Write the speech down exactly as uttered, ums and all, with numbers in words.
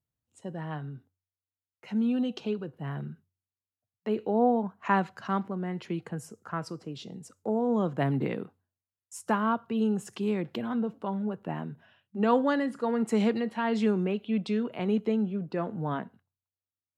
to them. Communicate with them. They all have complimentary cons- consultations. All of them do. Stop being scared. Get on the phone with them. No one is going to hypnotize you and make you do anything you don't want.